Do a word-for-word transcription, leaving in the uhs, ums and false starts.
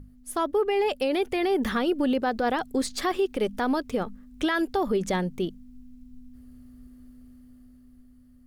ସବୁବେଳେ ଏଣେତେଣେ ଧାଇଁ ବୁଲିବା ଦ୍ୱାରା ଉତ୍ସାହୀ କ୍ରେତା ମଧ୍ୟ କ୍ଳାନ୍ତ ହୋଇଯାନ୍ତି ।